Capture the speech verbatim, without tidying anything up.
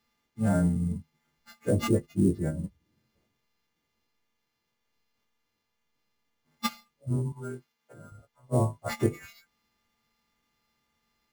يعني كان فيها كتير يعني. اه افتكر